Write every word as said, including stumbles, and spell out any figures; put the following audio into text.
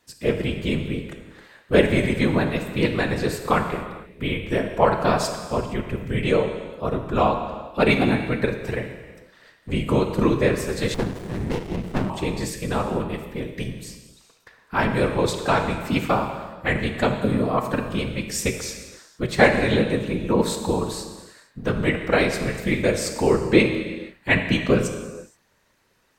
every game week, where we review an F P L manager's content, be it their podcast or YouTube video or a blog or even a Twitter thread. We go through their suggestions and make informed changes in our own F P L teams. I'm your host Carving FIFA, and we come to you after game week six, which had relatively low scores. The mid-price midfielders scored big and people's